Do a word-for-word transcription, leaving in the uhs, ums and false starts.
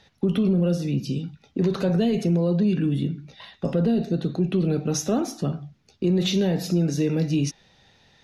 культурном развитии. И вот когда эти молодые люди попадают в это культурное пространство и начинают с ним взаимодействовать,